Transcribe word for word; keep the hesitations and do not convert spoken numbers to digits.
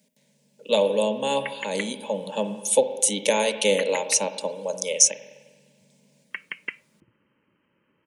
流浪貓喺紅磡福志街嘅垃圾桶搵野食